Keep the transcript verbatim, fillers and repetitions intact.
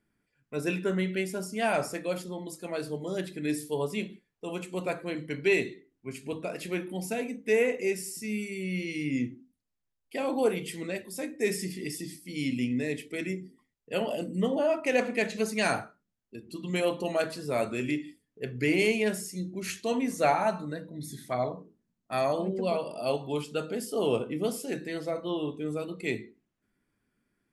Mas ele também pensa assim: ah, você gosta de uma música mais romântica nesse forrozinho? Então eu vou te botar com M P B. Vou te botar. Tipo, ele consegue ter esse. Que é o algoritmo, né? Consegue ter esse, esse feeling, né? Tipo, ele. É um- não é aquele aplicativo assim, ah, é tudo meio automatizado. Ele é bem assim, customizado, né? Como se fala, Muito ao, bom. ao, ao gosto da pessoa. E você, tem usado, tem usado o quê?